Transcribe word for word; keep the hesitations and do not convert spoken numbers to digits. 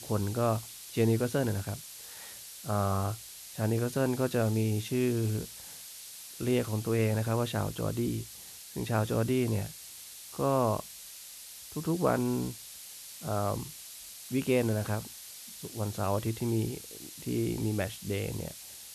คนก็เชียร์นิวคาสเซิลนะครับชาวนิวคาสเซิลก็จะมีชื่อเรียกของตัวเองนะครับว่าชาวจอร์ดี้ซึ่งชาวจอร์ดี้เนี่ยก็ทุกๆวันวีคเอนด์นะครับวันเสาร์อาทิตย์ที่มีที่มีแมตช์เดย์เนี่ย